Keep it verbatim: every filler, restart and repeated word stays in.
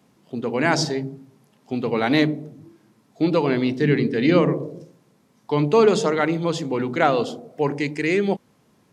junto con A C E, junto con la N E P, junto con el Ministerio del Interior, con todos los organismos involucrados, porque creemos